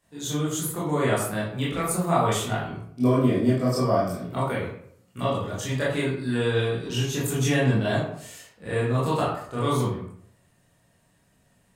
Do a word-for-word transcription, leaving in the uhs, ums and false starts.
Żeby wszystko było jasne, nie pracowałeś na nim? No nie, nie pracowałem na nim. Okej, okay. No dobra, czyli takie y, życie codzienne, y, no to tak, to rozumiem.